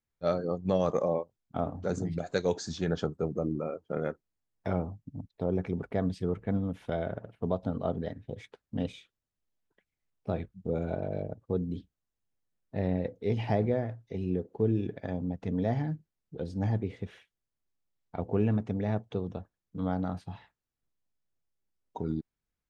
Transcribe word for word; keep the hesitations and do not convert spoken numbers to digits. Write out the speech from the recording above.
ايوه النار اه. اه لازم ماشي. محتاج اكسجين عشان تفضل شغال. اه كنت اقول لك البركان، بس البركان في في بطن الارض يعني، فقشطة ماشي. طيب آه، خد دي. آه، ايه الحاجة اللي كل آه، ما تملاها وزنها بيخف، او كل ما تملاها بتفضى، بمعنى اصح؟ كل